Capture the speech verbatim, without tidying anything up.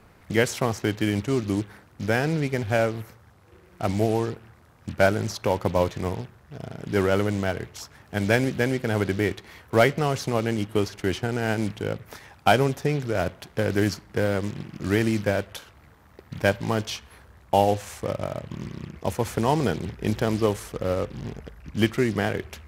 gets translated into Urdu, then we can have a more balanced talk about, you know, uh, the relevant merits. And then we, then we can have a debate. Right now it's not an equal situation, and uh, I don't think that uh, there is um, really that that much of um, of a phenomenon in terms of uh, literary merit.